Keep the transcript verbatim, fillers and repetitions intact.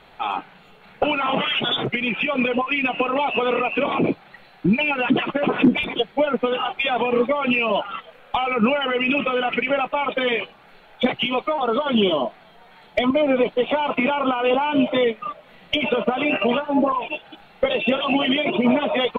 Una buena definición de Molina por bajo del rastrón. Nada que hacer el esfuerzo de Matías Borgoño. A los nueve minutos de la primera parte se equivocó Borgoño. En vez de despejar, tirarla adelante, hizo salir jugando, presionó muy bien Gimnasia.